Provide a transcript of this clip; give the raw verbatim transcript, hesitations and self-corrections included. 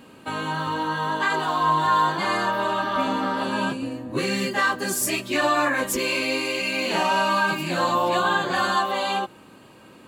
I know I'll never be without the security of your love.